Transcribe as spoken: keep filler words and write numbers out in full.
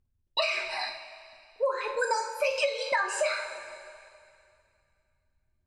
我还不能在这里倒下。